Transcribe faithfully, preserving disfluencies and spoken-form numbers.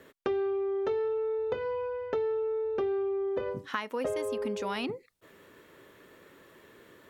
Hi, voices, you can join.